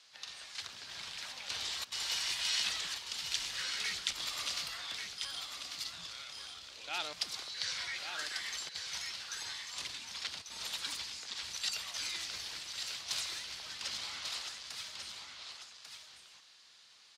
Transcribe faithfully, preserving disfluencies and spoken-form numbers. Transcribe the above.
Got him. Got him.